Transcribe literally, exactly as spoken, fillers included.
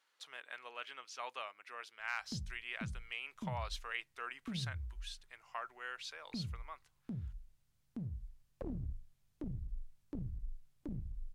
Ultimate and The Legend of Zelda Majora's Mask three D as the main cause for a thirty percent boost in hardware sales for the month.